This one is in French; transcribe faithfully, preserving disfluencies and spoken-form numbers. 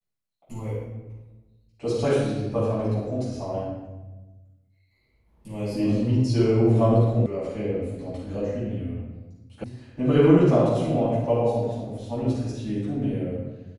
Tu vois, c'est pour ça que je te dis de pas fermer ton compte, ça sert à rien. Et limite, euh, ouvre un autre compte. Après, euh, faudra un truc gratuit, mais. euh, parce que- Même Revolut, hein, attention, hein, tu peux avoir cent pour cent confiance en eux, c'est très stylé et tout, mais. euh,